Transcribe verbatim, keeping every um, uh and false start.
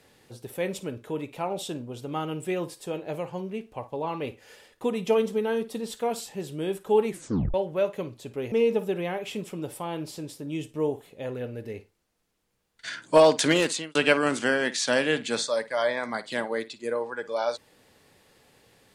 As defenceman Cody Carlson was the man unveiled to an ever-hungry Purple Army. Cody joins me now to discuss his move. Cody, well, welcome to Bray. Made of the reaction from the fans since the news broke earlier in the day? Well, to me it seems like everyone's very excited, just like I am. I can't wait to get over to Glasgow.